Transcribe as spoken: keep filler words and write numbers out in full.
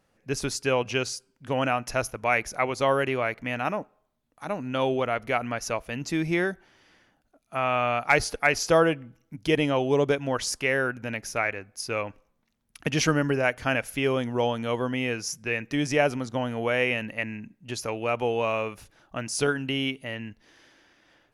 this was still just going out and test the bikes. I was already like, man, I don't, I don't know what I've gotten myself into here. Uh, I, st- I started getting a little bit more scared than excited. So I just remember that kind of feeling rolling over me as the enthusiasm was going away and, and just a level of uncertainty. And